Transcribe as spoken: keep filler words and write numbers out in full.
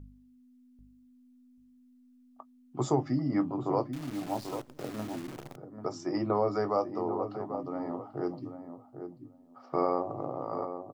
بص هو في بطولات في مصر بتتعمل، بس ايه اللي هو زي بقى الدورات الرمضانية والحاجات دي. ف